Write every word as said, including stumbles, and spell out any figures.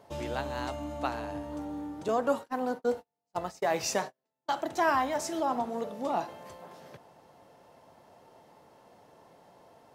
Bilang apa? Jodoh kan lo tuh sama si Aisyah. Gak percaya sih lo sama mulut gua.